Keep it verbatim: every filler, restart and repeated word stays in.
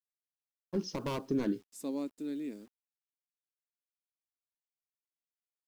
Sabahattin Ali. Sabahattin Ali ya.